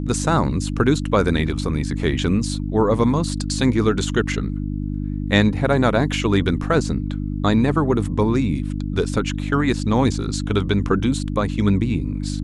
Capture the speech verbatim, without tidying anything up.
The sounds produced by the natives on these occasions were of a most singular description, and had I not actually been present, I never would have believed that such curious noises could have been produced by human beings.